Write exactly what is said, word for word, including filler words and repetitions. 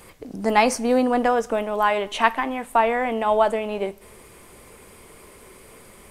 The nice viewing window is going to allow you to check on your fire and know whether you need to